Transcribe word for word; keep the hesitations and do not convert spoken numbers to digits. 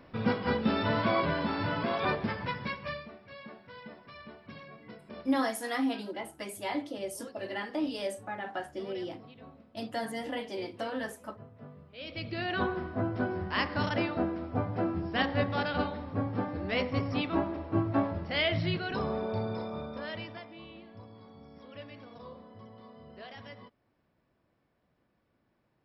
No, es una jeringa especial que es súper grande y es para pastelería. Entonces rellené todos los cupcakes. Et tes gueulants, accordéon, ça fait pas de rond, mais c'est si bon, c'est gigolo, de les habiller sous le métro de la Bastille.